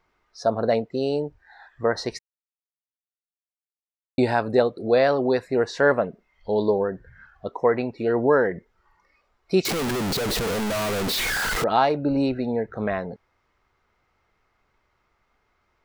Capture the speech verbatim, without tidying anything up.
Psalm one nineteen, verse six. You have dealt well with your servant, O Lord, according to your word. Teach me good judgment and knowledge, for I believe in your commandments.